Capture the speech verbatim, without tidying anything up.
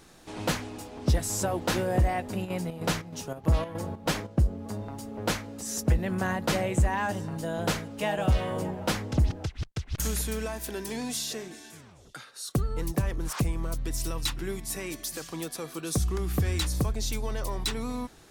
Just so good at being in trouble, spending my days out in the ghetto. Cruise through life in a new shape. Indictments came, my bitch loves blue tape. Step on your toe for the screw face. Fucking she want it on blue.